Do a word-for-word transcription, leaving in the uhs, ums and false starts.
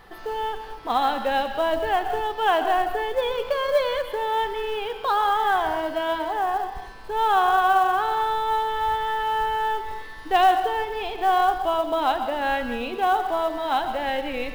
మగ పద పద సరి గరి సని పాద సా దసని ద ప మగ ని ద ప మగరి